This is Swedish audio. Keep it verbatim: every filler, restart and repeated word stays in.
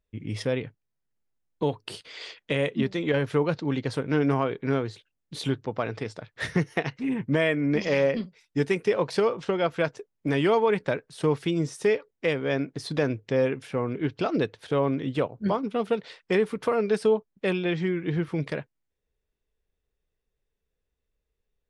i, i Sverige. Och eh, jag, tänk, jag har frågat olika saker. Nu, nu, har, nu har vi slut på parentes där. Men eh, jag tänkte också fråga, för att när jag har varit där så finns det även studenter från utlandet, från Japan mm. framförallt. Är det fortfarande så? Eller hur, hur funkar det?